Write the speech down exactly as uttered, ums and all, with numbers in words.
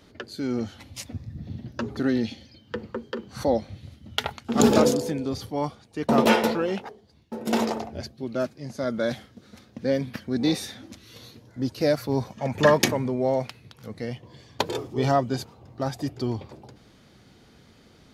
two, three, four. After loosening those four, take out the tray. Let's put that inside there. Then with this, be careful, unplug from the wall. Okay, we have this plastic to